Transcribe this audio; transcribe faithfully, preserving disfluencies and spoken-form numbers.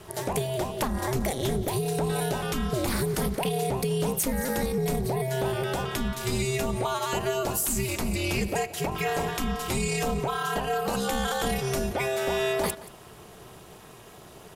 पागल के डिजाइनर कियो मारव सिटी देख के कियो मारव लाइन